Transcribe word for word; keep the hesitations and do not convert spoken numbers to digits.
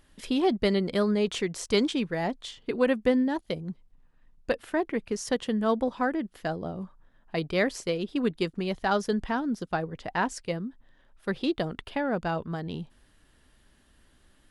If he had been an ill-natured, stingy wretch, it would have been nothing. But Frederick is such a noble-hearted fellow. I dare say he would give me a thousand pounds if I were to ask him, for he don't care about money."